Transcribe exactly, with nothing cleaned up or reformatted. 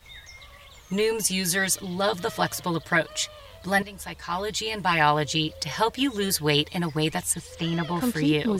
Noom's users love the flexible approach, blending psychology and biology to help you lose weight in a way that's sustainable Complete for you.